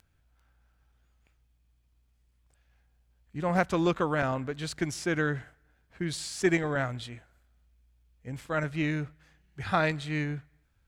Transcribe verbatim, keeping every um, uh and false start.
You don't have to look around, but just consider who's sitting around you, in front of you, behind you,